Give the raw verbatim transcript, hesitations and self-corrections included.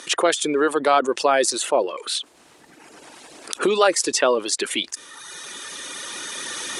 which question the river god replies as follows. Who likes to tell of his defeat?